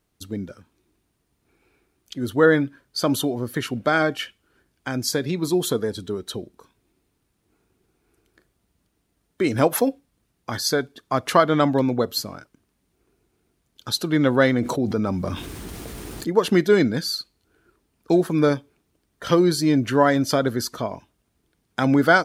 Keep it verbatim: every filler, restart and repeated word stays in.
his window. He was wearing some sort of official badge and said he was also there to do a talk. Being helpful, I said I tried a number on the website. I stood in the rain and called the number. He watched me doing this, all from the cosy and dry inside of his car, and without